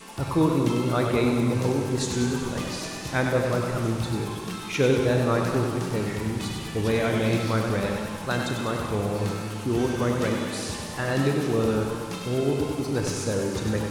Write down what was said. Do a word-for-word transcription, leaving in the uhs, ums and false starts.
Accordingly I gave him the whole history of the place, and of my coming to it, showed them my fortifications, the way I made my bread, planted my corn, cured my grapes, and in a word, all that was necessary to make